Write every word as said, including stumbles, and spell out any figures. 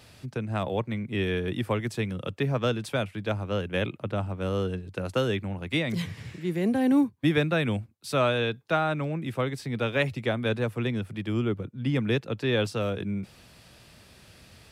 den her ordning øh, i Folketinget, og det har været lidt svært, fordi der har været et valg, og der har været der er stadig ikke nogen regering. Vi venter endnu. Vi venter endnu. Så øh, der er nogen i Folketinget, der rigtig gerne vil have det her forlænget, fordi det udløber lige om lidt, og det er altså en